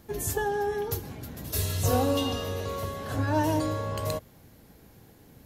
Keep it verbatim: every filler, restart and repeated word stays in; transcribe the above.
Don't cry.